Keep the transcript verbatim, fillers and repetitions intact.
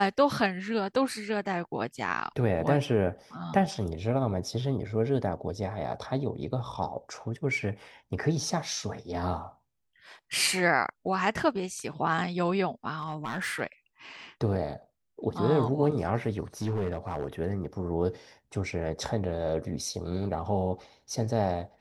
哎，都很热，都是热带国家。对，我但是但啊，是你知道吗？其实你说热带国家呀，它有一个好处就是你可以下水呀。是，我还特别喜欢游泳啊，玩水。对，我觉得嗯，我如果你要是有机会的话，我觉得你不如就是趁着旅行，然后现在